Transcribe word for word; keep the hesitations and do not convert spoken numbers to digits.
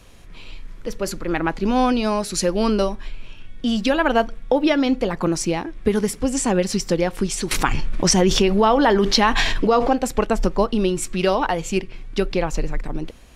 Después su primer matrimonio, su segundo. Y yo, la verdad, obviamente la conocía, pero después de saber su historia fui su fan. O sea, dije, wow, la lucha, wow, cuántas puertas tocó, y me inspiró a decir, yo quiero hacer exactamente.